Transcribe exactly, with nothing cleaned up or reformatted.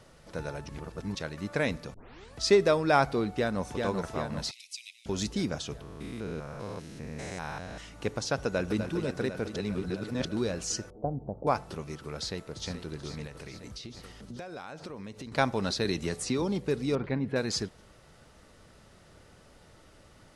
dalla Giunta provinciale di Trento. Se da un lato il piano fotografa una situazione positiva sotto, che è passata dal ventuno virgola tre per cento del duemiladue al settantaquattro virgola sei per cento del duemilatredici, dall'altro mette in campo una serie di azioni per riorganizzare il servizio